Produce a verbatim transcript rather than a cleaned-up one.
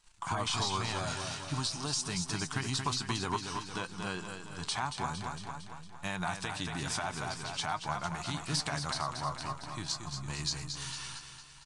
gracious man. He was listening to the, he's supposed to be the, the, the, the chaplain, and I think he'd be a fabulous chaplain. I mean, he, this guy knows how to love people. He was amazing.